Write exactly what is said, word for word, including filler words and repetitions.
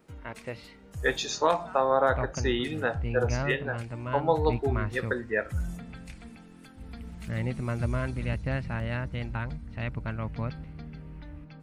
Вячеслав товара Кацеильна Terselna Komollo punya belajar. Nah ini teman-teman pilih aja saya centang, saya bukan robot.